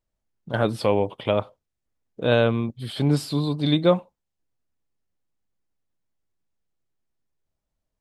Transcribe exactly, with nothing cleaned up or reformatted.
Ja, das war aber auch klar. Ähm, wie findest du so die Liga?